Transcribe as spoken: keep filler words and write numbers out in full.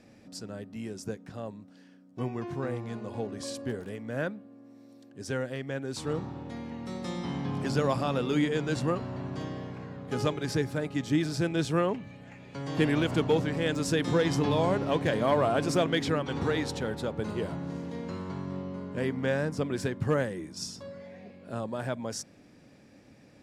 and ideas that come when we're praying in the Holy Spirit. Amen? Is there an amen in this room? Is there a hallelujah in this room? Can somebody say thank you, Jesus, in this room? Can you lift up both your hands and say praise the Lord? Okay, all right. I just got to make sure I'm in praise church up in here. Amen. Somebody say praise. Um, I have my...